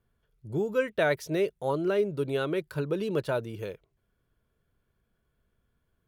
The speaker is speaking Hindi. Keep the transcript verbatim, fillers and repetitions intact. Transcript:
गूगल टैक्स ने ऑनलाइन दुनिया में खलबली मचा दी है.